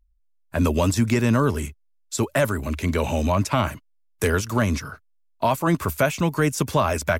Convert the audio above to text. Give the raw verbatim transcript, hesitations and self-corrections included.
And the ones who get in early so everyone can go home on time. There's Grainger, offering professional-grade supplies backed